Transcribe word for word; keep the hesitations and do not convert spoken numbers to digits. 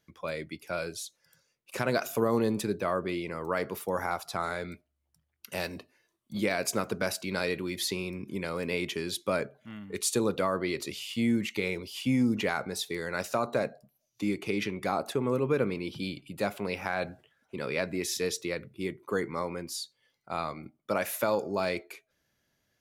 play because he kind of got thrown into the derby, you know, right before halftime. And yeah, it's not the best United we've seen, you know, in ages, but mm. it's still a derby. It's a huge game, huge atmosphere. And I thought that the occasion got to him a little bit. I mean, he he definitely had, you know, he had the assist, he had he had great moments. Um, but I felt like